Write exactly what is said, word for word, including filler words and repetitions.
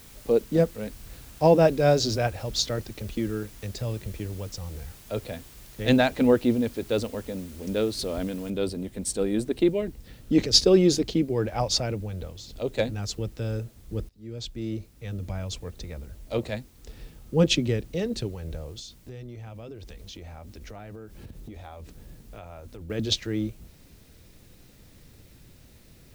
Put? Yep. Right. All that does is that helps start the computer and tell the computer what's on there. Okay. Okay. And that can work even if it doesn't work in Windows, so I'm in Windows and you can still use the keyboard? You can still use the keyboard outside of Windows. Okay. And that's what the, what the U S B and the BIOS work together. Okay. Once you get into Windows, then you have other things. You have the driver, you have uh, the registry,